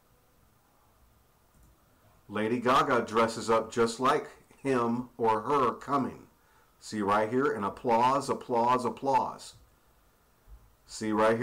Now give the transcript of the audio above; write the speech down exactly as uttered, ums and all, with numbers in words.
Lady Gaga dresses up just like him or her coming. See right here, and applause, applause, applause. See right here.